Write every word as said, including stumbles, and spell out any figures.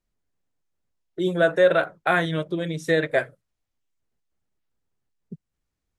Inglaterra, ay, no estuve ni cerca.